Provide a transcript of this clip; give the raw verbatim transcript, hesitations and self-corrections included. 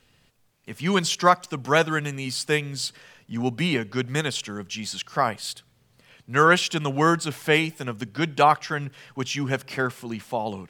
If you instruct the brethren in these things, you will be a good minister of Jesus Christ, nourished in the words of faith and of the good doctrine which you have carefully followed.